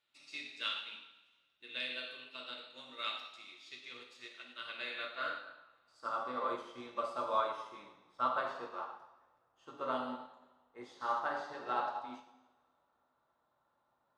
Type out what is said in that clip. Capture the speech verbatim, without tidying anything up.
নিশ্চিত জানি যে লাইলাতুল কদর কোন রাতটি, সেটি হচ্ছে আন্নাহা লাইলাতা সাবে ওয়াইশি বা সাবাইশি, সাতাইশের রাত। সুতরাং এই সাতাইশের রাতটি